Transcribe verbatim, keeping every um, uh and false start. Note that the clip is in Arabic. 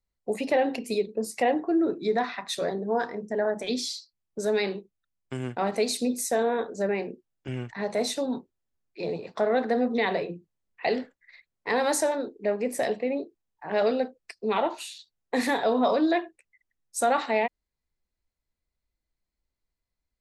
وفي كلام كتير، بس كلام كله يضحك شوية، ان هو انت لو هتعيش زمان مهم. او هتعيش مية سنة زمان مهم. هتعيشهم، يعني قرارك ده مبني على ايه؟ حلو. انا مثلا لو جيت سألتني هقول لك معرفش. او هقول لك صراحة يعني